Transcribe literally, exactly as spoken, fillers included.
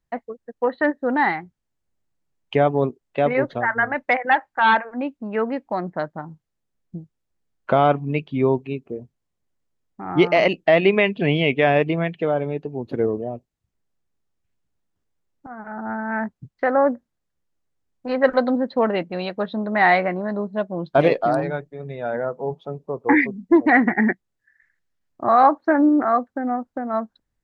Question सुना है? क्या बोल क्या पूछा प्रयोगशाला आपने? में पहला कार्बनिक यौगिक कौन सा था? कार्बनिक यौगिक? ये हाँ। एल, एलिमेंट नहीं है क्या? एलिमेंट के बारे में ही तो पूछ रहे हो क्या आप? आ, चलो, ये चलो तुमसे छोड़ देती हूँ, ये क्वेश्चन तुम्हें आएगा नहीं, मैं दूसरा पूछ अरे लेती हूँ। आएगा, क्यों नहीं आएगा? ऑप्शन तो दो कुछ तो। Option option option option.